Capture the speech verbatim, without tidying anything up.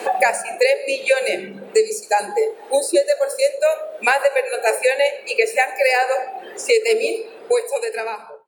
casi tres millones de visitantes, un siete por ciento más de pernoctaciones y que se han creado siete mil puestos de trabajo.